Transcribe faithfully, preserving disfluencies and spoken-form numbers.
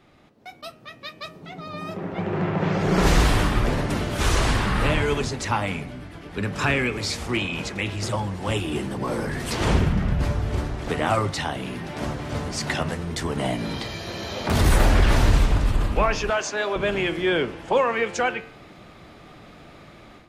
There was a time when a pirate was free to make his own way in the world. But our time is coming to an end. Why should I sail with any of you? Four of you have tried to...